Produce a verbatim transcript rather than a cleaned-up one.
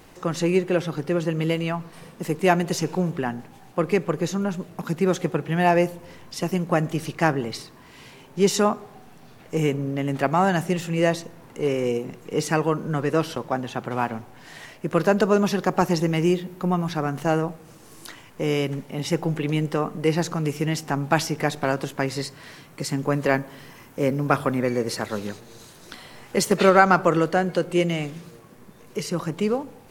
Conseguir que los objetivos del milenio efectivamente se cumplan. ¿Por qué? Porque son unos objetivos que por primera vez se hacen cuantificables. Y eso, en el entramado de Naciones Unidas, eh, es algo novedoso cuando se aprobaron. Y, por tanto, podemos ser capaces de medir cómo hemos avanzado en, en ese cumplimiento de esas condiciones tan básicas para otros países que se encuentran en un bajo nivel de desarrollo. Este programa, por lo tanto, tiene ese objetivo